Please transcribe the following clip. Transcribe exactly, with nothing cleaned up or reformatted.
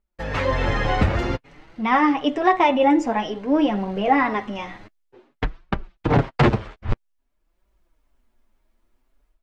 Nah, itulah keadilan seorang ibu yang membela anaknya.